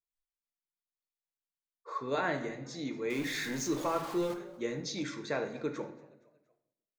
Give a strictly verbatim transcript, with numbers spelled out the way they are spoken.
河岸岩蓟为十字花科岩蓟属下的一个种。